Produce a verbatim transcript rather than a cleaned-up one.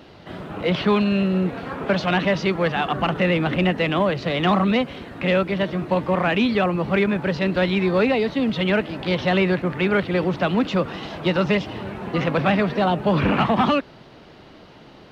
Es un personaje así, pues aparte de, imagínate, ¿no? Es enorme, creo que es así un poco rarillo. A lo mejor yo me presento allí y digo, oiga, yo soy un señor que, que se ha leído sus libros y le gusta mucho. Y entonces dice, pues vaya usted a la porra o algo.